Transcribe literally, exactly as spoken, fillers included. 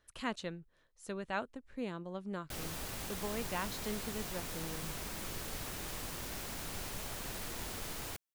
catch him, so without the preamble of knocking, the boy dashed into the dressing room.